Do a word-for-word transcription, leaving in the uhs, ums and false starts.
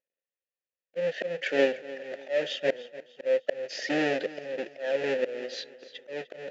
Infantry and horsemen were concealed in the alleyways which opened